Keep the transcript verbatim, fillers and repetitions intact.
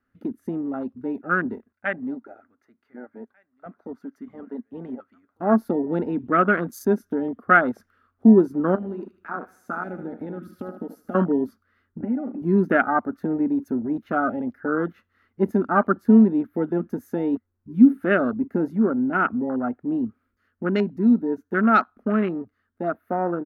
it seem like they earned it. I knew God would take care of it. I'm closer to him than any of you. Also, when a brother and sister in Christ who is normally outside of their inner circle stumbles, they don't use that opportunity to reach out and encourage. It's an opportunity for them to say, you failed because you are not more like me. When they do this, they're not pointing that fallen